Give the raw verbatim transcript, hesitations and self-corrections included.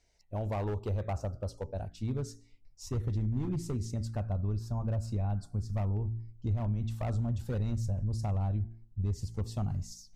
É um valor que é repassado para as cooperativas. Cerca de mil e seiscentos catadores são agraciados com esse valor, que realmente faz uma diferença no salário desses profissionais.